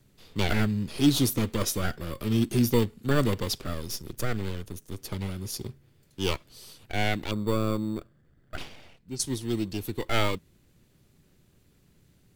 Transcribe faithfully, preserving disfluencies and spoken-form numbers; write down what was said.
Um, he's just their best outlet, and he, he's the, one of their best players. Daniel, the, the tenor in the scene. Yeah. Um, and then this was really difficult. Uh,